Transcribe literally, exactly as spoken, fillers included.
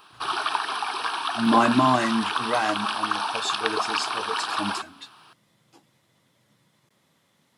My mind ran on the possibilities of its content.